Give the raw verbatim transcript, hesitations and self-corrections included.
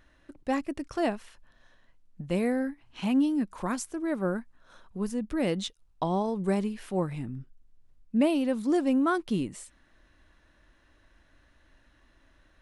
Back at the cliff, there, hanging across the river, was a bridge all ready for him, made of living monkeys.